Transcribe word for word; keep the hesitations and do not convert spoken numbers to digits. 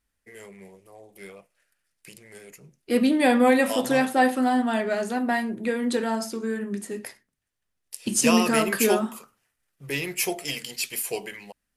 Bilmiyor mu? Ne oluyor? Bilmiyorum. Ya bilmiyorum, öyle Ama fotoğraflar falan var bazen. Ben görünce rahatsız oluyorum bir tık. İçim bir ya benim kalkıyor. çok benim çok ilginç bir fobim var.